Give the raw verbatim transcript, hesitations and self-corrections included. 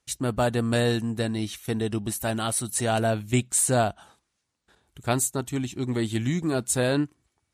nicht mehr bei dir melden, denn ich finde, du bist ein asozialer Wichser. Du kannst natürlich irgendwelche Lügen erzählen,